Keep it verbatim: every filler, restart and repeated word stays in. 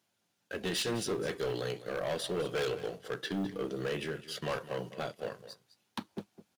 Editions of Echolink are also available for two of the major smartphone platforms.